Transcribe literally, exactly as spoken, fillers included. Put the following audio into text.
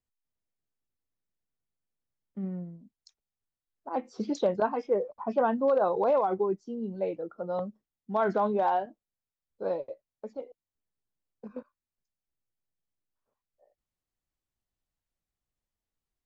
嗯。那其实选择还是还是蛮多的。我也玩过经营类的，可能摩尔庄园，对，而且